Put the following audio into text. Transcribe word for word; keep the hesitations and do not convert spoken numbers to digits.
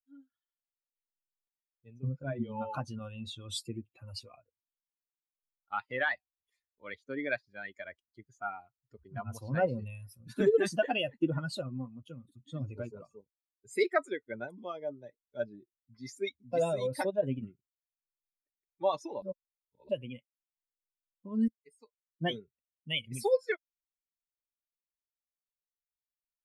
めんどくさいよ。家事の練習をしてるって話はある。あ、偉い。俺一人暮らしじゃないから結局さ、特に何もしないし。そうなるよね。一人暮らしだからやってる話はもうもちろんそっちの方がでかいから。そうそうそう生活力が何も上がんない。マジ。自炊、自炊か。そうじゃできない。まあそうなの。そうじゃできない。そうね。ない。ないね。掃除力